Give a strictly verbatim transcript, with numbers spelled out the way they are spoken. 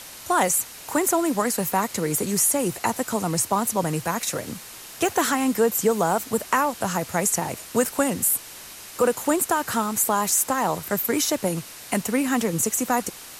Plus, Quince only works with factories that use safe, ethical, and responsible manufacturing. Get the high-end goods you'll love without the high price tag with Quince. Go to quince dot com slash style for free shipping and three hundred sixty-five